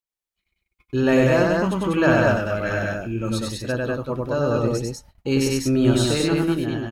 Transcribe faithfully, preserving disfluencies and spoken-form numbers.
La edad postulada para los estratos portadores es Mioceno final.